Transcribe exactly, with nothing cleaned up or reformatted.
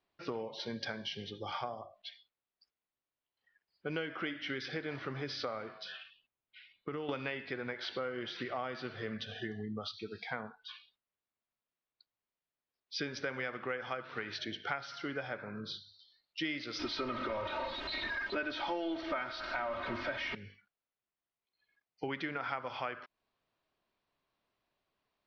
thoughts and intentions of the heart. And no creature is hidden from his sight, but all are naked and exposed to the eyes of him to whom we must give account. Since then we have a great high priest who's passed through the heavens, Jesus, the Son of God. Let us hold fast our confession. For we do not have a high priest